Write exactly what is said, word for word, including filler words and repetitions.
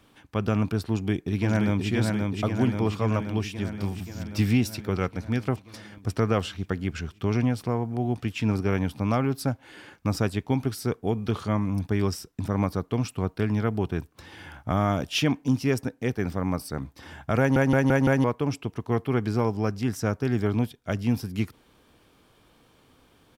По данным пресс-службы регионального МЧС, огонь полыхал на площади в двести квадратных метров. Пострадавших и погибших тоже нет, слава богу. Причина возгорания устанавливается. На сайте комплекса отдыха появилась информация о том, что отель не работает. Чем интересна эта информация? Ранее, ранее, ранее, ранее о том, что прокуратура обязала владельца отеля вернуть одиннадцать гектаров.